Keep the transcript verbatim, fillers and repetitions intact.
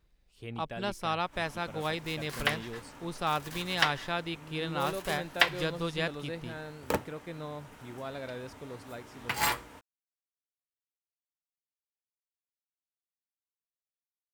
अपना सारा पैसा गोआई देने परैंत्त उस आदमी ने आशा दी किरण आस्तै जद्दोजहद कीती।